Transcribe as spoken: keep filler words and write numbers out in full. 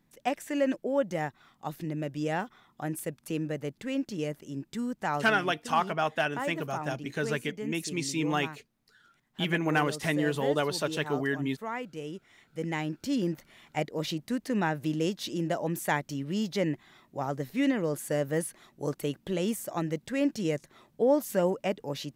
excellent order of Namibia on September the twentieth in two thousand. Kind of like talk about that and think about that, because like it makes me seem like even when I was ten years old, I was such like a weird music. Friday the nineteenth at Oshitutuma village in the Omsati region, while the funeral service will take place on the twentieth also at Oshitutuma.